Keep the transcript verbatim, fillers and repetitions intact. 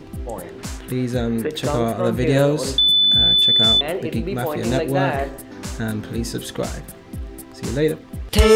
Please um, check out our other videos, uh, check out the Geek Mafia Network, like and please subscribe. See you later.